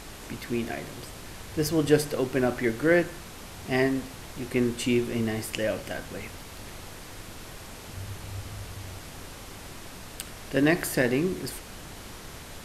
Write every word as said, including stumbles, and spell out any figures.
between items. This will just open up your grid and you can achieve a nice layout that way. The next setting is